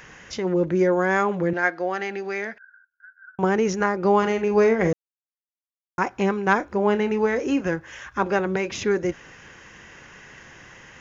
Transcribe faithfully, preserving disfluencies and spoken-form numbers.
And we'll be around. We're not going anywhere. Money's not going anywhere. And I am not going anywhere either. I'm going to make sure that